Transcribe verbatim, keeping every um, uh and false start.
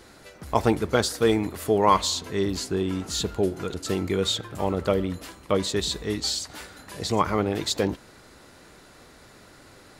I think the best thing for us is the support that the team give us on a daily basis. It's, it's like having an extension.